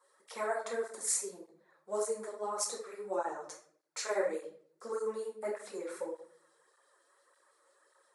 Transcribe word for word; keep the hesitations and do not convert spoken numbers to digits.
The character of the scene was in the last degree wild, dreary, gloomy, and fearful.